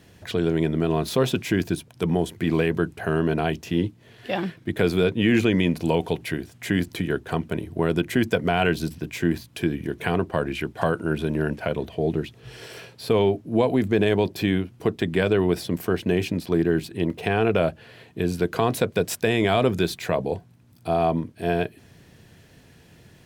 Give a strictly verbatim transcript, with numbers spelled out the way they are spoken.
actually living in the middle. And source of truth is the most belabored term in I T. Yeah. Because that usually means local truth, truth to your company, where the truth that matters is the truth to your counterparties, your partners, and your entitled holders. So what we've been able to put together with some First Nations leaders in Canada is the concept that staying out of this trouble, um, and